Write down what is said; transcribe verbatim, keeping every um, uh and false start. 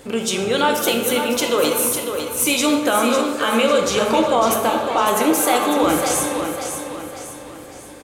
de mil novecentos e vinte e dois, se juntando à melodia composta quase um século antes.